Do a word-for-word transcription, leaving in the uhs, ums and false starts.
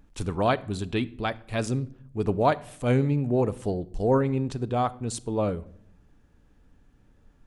To the right was a deep black chasm, with a white foaming waterfall pouring into the darkness below.